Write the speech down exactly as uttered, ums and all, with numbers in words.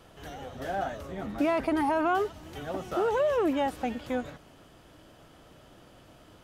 Yeah, I see them. Yeah, can I have them? The other side. Woohoo! Yes, thank you.